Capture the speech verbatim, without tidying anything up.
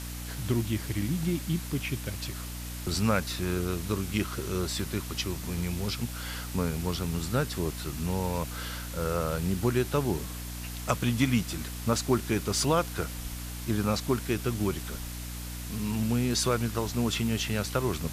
других религий и почитать их? Знать э, других э, святых почему мы не можем. Мы можем знать, вот, но э, не более того. Определитель, насколько это сладко или насколько это горько, мы с вами должны очень-очень осторожно